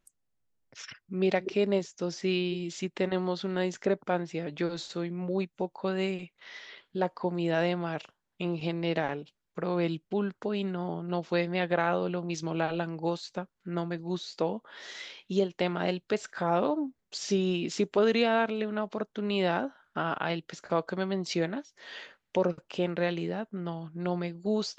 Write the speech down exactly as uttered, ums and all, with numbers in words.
Mira que en esto sí, sí tenemos una discrepancia. Yo soy muy poco de la comida de mar en general. Probé el pulpo y no, no fue de mi agrado. Lo mismo la langosta, no me gustó. Y el tema del pescado, sí, sí podría darle una oportunidad a, a el pescado que me mencionas, porque en realidad no, no me gusta